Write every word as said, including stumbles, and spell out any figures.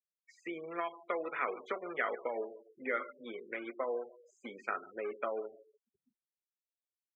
善惡到頭終有報，若然未報，時辰未到。